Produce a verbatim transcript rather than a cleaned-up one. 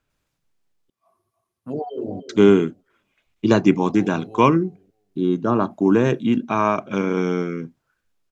Oh! Que il a débordé d'alcool et dans la colère, il a, heu